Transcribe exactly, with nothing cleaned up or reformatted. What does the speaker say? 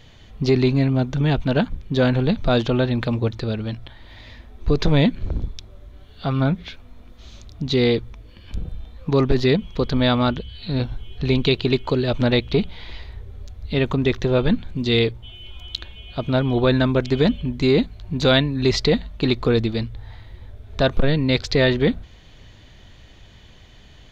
যে লিঙ্কের মাধ্যমে আপনারা জয়েন হলে পাঁচ ডলার ইনকাম করতে পারবেন। প্রথমে আমার যে বলবে যে প্রথমে আমার লিঙ্কে ক্লিক করলে আপনারা একটি এরকম দেখতে পাবেন যে আপনার মোবাইল নাম্বার দিবেন, দিয়ে জয়েন লিস্টে ক্লিক করে দিবেন। তারপরে নেক্সটে আসবে।